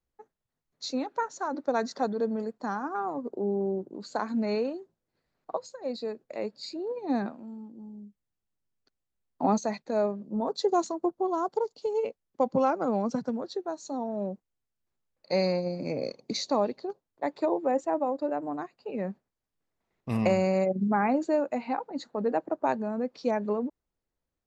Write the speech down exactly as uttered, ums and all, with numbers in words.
tinha passado pela ditadura militar, o, o Sarney, ou seja, é, tinha um, uma certa motivação popular para que... Popular não, uma certa motivação é, histórica para que houvesse a volta da monarquia. Hum. É, mas é, é realmente o poder da propaganda que a Globo